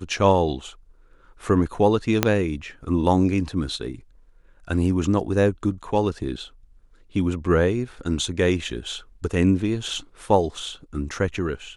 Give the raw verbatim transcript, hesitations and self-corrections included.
for Charles, from equality of age and long intimacy, and he was not without good qualities. He was brave and sagacious, but envious, false, and treacherous.